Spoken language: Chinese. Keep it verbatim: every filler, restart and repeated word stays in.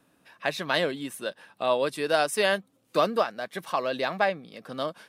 还是蛮有意思。呃，我觉得虽然短短的只跑了两百米，可能